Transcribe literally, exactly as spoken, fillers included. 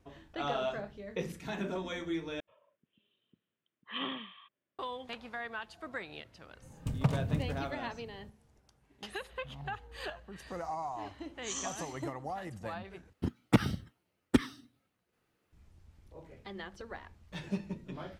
The uh, GoPro here. It's kind of the way we live. Oh, thank you very much for bringing it to us. You bet. Thanks thank for having us. Thank you for having us. Oh, let's put it. Oh, there you go. I thought we got a wave then. Okay. And that's a wrap.